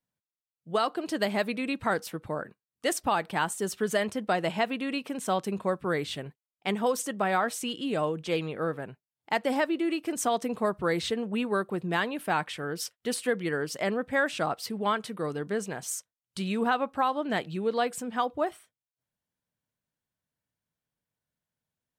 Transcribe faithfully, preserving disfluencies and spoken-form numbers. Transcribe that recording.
Welcome to the Heavy Duty Parts Report. This podcast is presented by the Heavy Duty Consulting Corporation and hosted by our C E O, Jamie Irvin. At the Heavy Duty Consulting Corporation, we work with manufacturers, distributors, and repair shops who want to grow their business. Do you have a problem that you would like some help with?